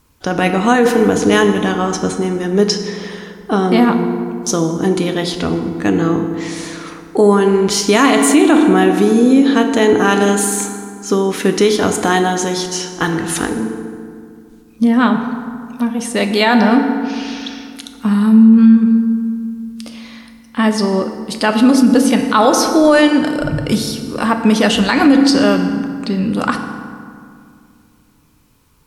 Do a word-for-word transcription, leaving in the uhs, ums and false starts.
dabei geholfen? Was lernen wir daraus? Was nehmen wir mit? Ähm, ja. So in die Richtung, genau. Und ja, erzähl doch mal, wie hat denn alles so für dich aus deiner Sicht angefangen? Ja, mache ich sehr gerne. Ähm, also ich glaube, ich muss ein bisschen ausholen. Ich habe mich ja schon lange mit äh, den so